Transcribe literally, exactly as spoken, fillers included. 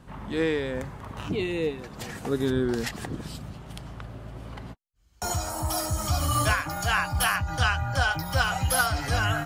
Yeah. Yeah. Look at it.